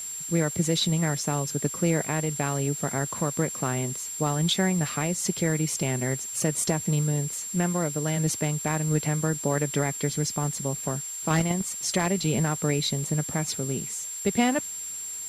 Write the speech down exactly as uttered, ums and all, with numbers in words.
We are positioning ourselves with a clear added value for our corporate clients while ensuring the highest security standards, said Stephanie Muntz, member of the Landesbank Baden-Württemberg Board of Directors responsible for finance, strategy and operations in a press release. B P A N